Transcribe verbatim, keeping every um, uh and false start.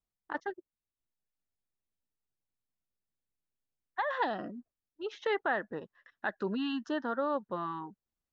আচ্ছা। হ্যাঁ হ্যাঁ, নিশ্চয়ই পারবে। আর তুমি এই যে ধরো